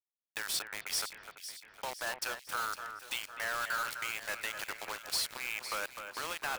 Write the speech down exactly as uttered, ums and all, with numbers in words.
there's some, maybe some momentum for the Mariners, meaning that they can avoid the sweep, but really not